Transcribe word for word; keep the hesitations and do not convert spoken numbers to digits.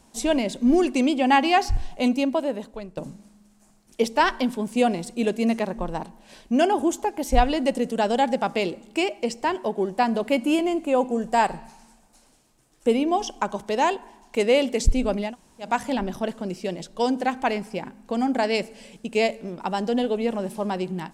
inversiones multimillonarias en tiempo de descuento. Está en funciones y lo tiene que recordar. No nos gusta que se hable de trituradoras de papel. ¿Qué están ocultando? ¿Qué tienen que ocultar? Pedimos a Cospedal que dé el testigo a Emiliano García Paje en las mejores condiciones, con transparencia, con honradez y que abandone el Gobierno de forma digna.